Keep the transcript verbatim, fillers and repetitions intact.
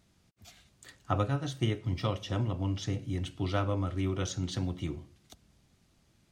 A vegades feia conxorxa amb la Montse i ens posàvem a riure sense motiu.